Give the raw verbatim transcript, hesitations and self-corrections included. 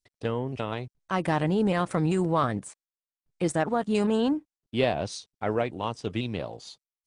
Don't I? I got an email from you once. Is that what you mean? Yes, I write lots of emails.